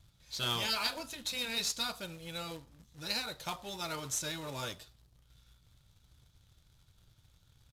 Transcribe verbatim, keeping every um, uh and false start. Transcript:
So yeah, I went through T N A stuff, and you know, they had a couple that I would say were like